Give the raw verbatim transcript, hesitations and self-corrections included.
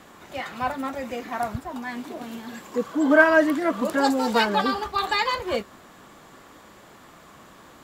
के मारा-मारा देखाएर हुन्छ मान्छेको यहाँ त्यो कुखुरालाई चाहिँ किन खुट्टामा बाँध्नु पर्दैन नि फेरि